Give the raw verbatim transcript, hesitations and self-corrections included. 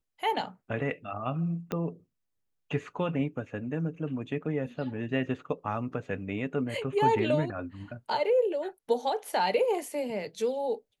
है ना। अरे आम तो किसको नहीं पसंद है, मतलब मुझे कोई ऐसा मिल जाए जिसको आम पसंद नहीं है तो मैं तो उसको यार जेल में लोग, डाल दूंगा। अरे लोग बहुत सारे ऐसे हैं जो